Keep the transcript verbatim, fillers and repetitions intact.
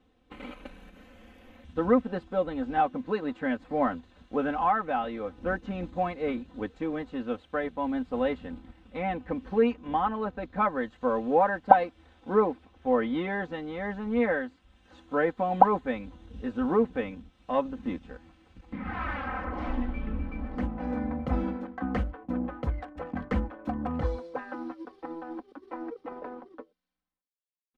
The roof of this building is now completely transformed with an R value of thirteen point eight with two inches of spray foam insulation and complete monolithic coverage for a watertight roof for years and years and years. Spray foam roofing is the roofing of the future.